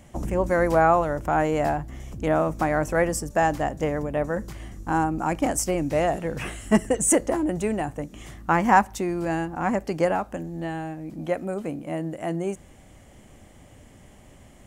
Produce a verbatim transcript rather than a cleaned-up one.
feel very well, or if I, uh, you know, if my arthritis is bad that day or whatever, um, I can't stay in bed or sit down and do nothing. I have to, uh, I have to get up and uh, get moving. And and these.